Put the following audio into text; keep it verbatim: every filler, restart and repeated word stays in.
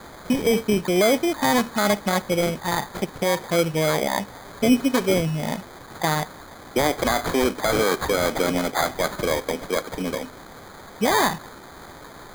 is the global head of product marketing at Secure Code Warrior. Thank you for being here, Scott. Yeah, it's an absolute pleasure to uh, join you on the podcast today. Thanks for the opportunity. Yeah.